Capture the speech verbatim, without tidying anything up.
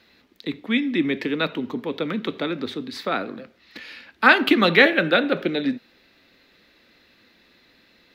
e quindi mettere in atto un comportamento tale da soddisfarle, anche magari andando a penalizzare